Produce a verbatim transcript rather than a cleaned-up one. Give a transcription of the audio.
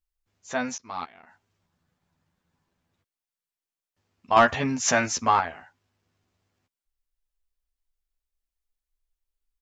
Sensmeyer. Martin Sensmeyer.